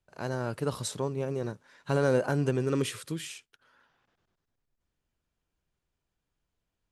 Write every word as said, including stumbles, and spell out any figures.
انا كده خسران يعني؟ انا هل انا اندم ان انا ما شفتوش؟